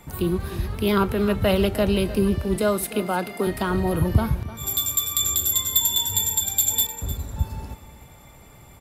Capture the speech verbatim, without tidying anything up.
हूँ। तो यहाँ पे मैं पहले कर लेती हूँ पूजा, उसके बाद कोई काम और होगा।